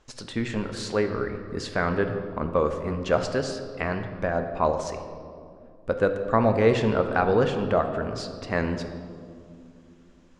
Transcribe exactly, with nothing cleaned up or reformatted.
The institution of slavery is founded on both injustice and bad policy, but that the promulgation of abolition doctrines tends